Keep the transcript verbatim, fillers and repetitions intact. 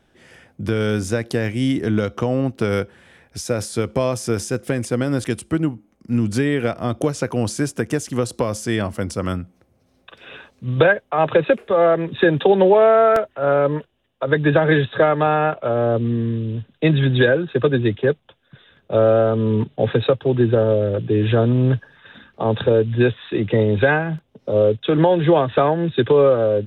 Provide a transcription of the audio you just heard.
de Zachary Lecomte. Euh, ça se passe cette fin de semaine. Est-ce que tu peux nous, nous dire en quoi ça consiste? Qu'est-ce qui va se passer en fin de semaine? Ben, en principe, euh, c'est un tournoi euh, avec des enregistrements euh, individuels. C'est pas des équipes. Euh, on fait ça pour des, euh, des jeunes entre dix et quinze ans. Euh, tout le monde joue ensemble. C'est pas euh,